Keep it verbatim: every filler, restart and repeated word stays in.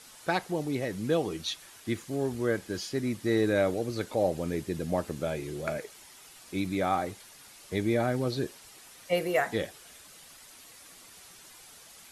back when we had millage, before we're at the city did, uh, what was it called when they did the market value? Uh, A V I? A V I, was it? A V I. Yeah.